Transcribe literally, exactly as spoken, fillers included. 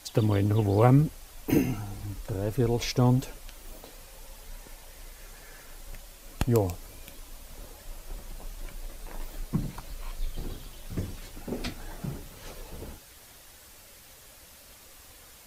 Ist einmal noch warm, Dreiviertelstand. Ja.